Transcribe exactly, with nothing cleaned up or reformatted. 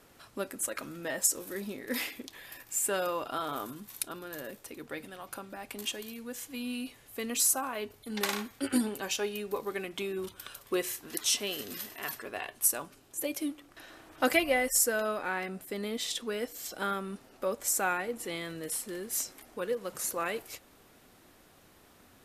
Look, it's like a mess over here. So um, I'm gonna take a break and then I'll come back and show you with the finished side, and then I'll show you what we're gonna do with the chain after that. So stay tuned. Okay guys, so I'm finished with um, both sides, and this is what it looks like.